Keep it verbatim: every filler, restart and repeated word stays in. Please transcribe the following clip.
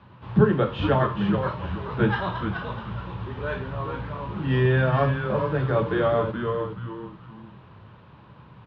pretty much shocked me. But, but yeah, I, I think I'll be all right.